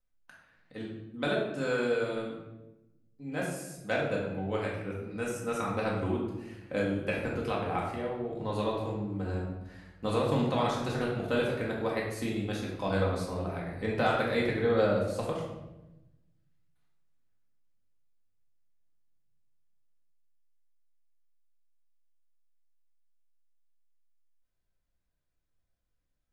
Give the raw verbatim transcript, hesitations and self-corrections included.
البلد آه، ناس باردة من جواها كده، ناس ناس عندها برود. الضحكة بتطلع بالعافية، ونظراتهم آه، نظراتهم طبعا عشان انت شكلك مختلف، كأنك واحد صيني ماشي في القاهرة مثلا ولا حاجة. انت عندك اي تجربة في السفر؟